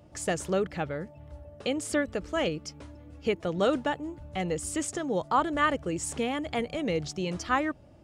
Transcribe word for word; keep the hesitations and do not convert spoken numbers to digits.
access load cover, insert the plate, hit the load button, and the system will automatically scan and image the entire